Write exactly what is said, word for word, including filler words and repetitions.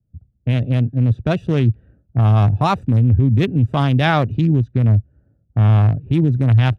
and, and, and especially uh, Hoffman, who didn't find out he was going to uh, he was going to have